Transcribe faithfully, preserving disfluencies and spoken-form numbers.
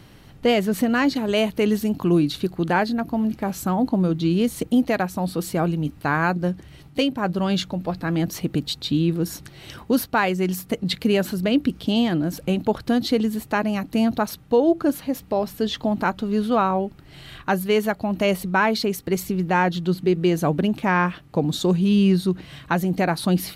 Désia, os sinais de alerta, eles incluem dificuldade na comunicação, como eu disse, interação social limitada, tem padrões de comportamentos repetitivos. Os pais, eles, de crianças bem pequenas, é importante eles estarem atentos às poucas respostas de contato visual. Às vezes acontece baixa expressividade dos bebês ao brincar, como sorriso, as interações